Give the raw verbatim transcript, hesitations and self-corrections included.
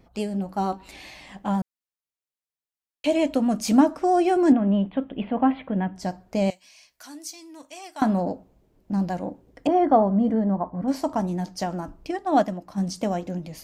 っていうのが、あけれども字幕を読むのにちょっと忙しくなっちゃって、肝心の映画の、なんだろう、映画を見るのがおろそかになっちゃうなっていうのはでも感じてはいるんです。